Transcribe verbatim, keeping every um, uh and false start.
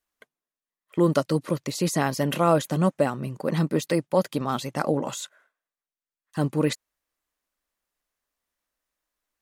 Lunta tuprutti sisään sen raoista nopeammin kuin hän pystyi potkimaan sitä ulos. Hän puristi